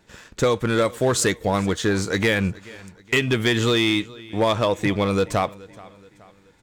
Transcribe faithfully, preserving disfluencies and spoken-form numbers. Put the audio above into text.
to open it up for Saquon, which is, again, individually, while healthy, one of the top